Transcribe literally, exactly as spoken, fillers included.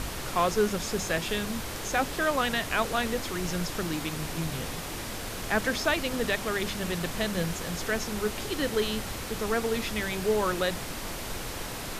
Causes of secession, South Carolina outlined its reasons for leaving the Union. After citing the Declaration of Independence and stressing repeatedly that the Revolutionary War led